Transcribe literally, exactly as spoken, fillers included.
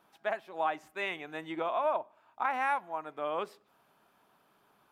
specialized thing, and then you go, oh, I have one of those.